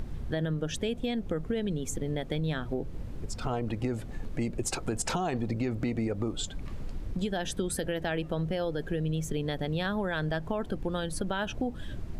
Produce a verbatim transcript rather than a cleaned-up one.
dhe në mbështetjen për kryeministrin Netanyahu. It's time to give it's it's time to give Bibi a boost. Gjithashtu sekretari Pompeo dhe kryeministri Netanyahu ranë dakord të punojnë së bashku